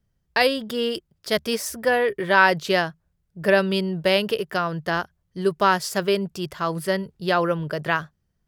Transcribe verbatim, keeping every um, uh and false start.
ꯑꯩꯒꯤ ꯆꯠꯇꯤꯁꯒꯔꯍ ꯔꯥꯖ꯭ꯌ ꯒ꯭ꯔꯃꯤꯟ ꯕꯦꯡꯛ ꯑꯦꯀꯥꯎꯟꯠꯇ ꯂꯨꯄꯥ ꯁꯕꯦꯟꯇꯤ ꯊꯥꯎꯖꯟ ꯌꯥꯎꯔꯝꯒꯗ꯭ꯔꯥ?